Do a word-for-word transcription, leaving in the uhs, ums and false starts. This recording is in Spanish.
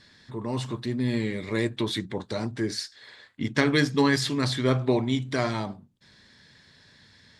conozco, tiene retos importantes y tal vez no es una ciudad bonita